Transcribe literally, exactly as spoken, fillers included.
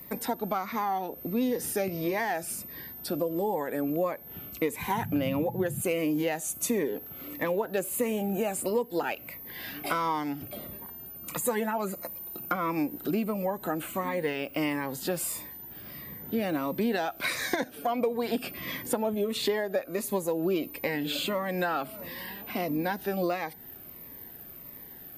And talk about how we say yes to the Lord and what is happening and what we're saying yes to. And what does saying yes look like? Um, so, you know, I was um, leaving work on Friday, and I was just, you know, beat up from the week. Some of you shared that this was a week, and sure enough, had nothing left.